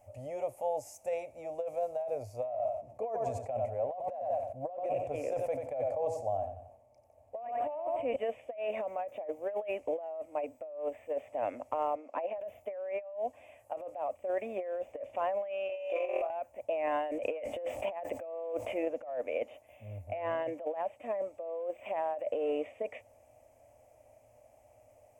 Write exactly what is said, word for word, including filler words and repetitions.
beautiful state you live in. That is uh, gorgeous country. I love that rugged Pacific uh, coastline. Well, I called to just say how much I really love my Bose system. Um, I had a stereo of about thirty years that finally gave up, and it just had to go to the garbage. Mm-hmm. And the last time Bose had a six